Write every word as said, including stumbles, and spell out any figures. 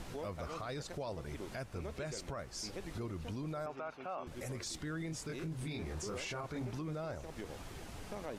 of the highest quality at the best price. Go to Blue Nile dot com and experience the convenience of shopping Blue Nile.